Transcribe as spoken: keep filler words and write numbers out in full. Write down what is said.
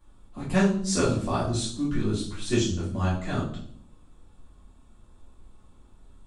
I can certify the scrupulous precision of my account.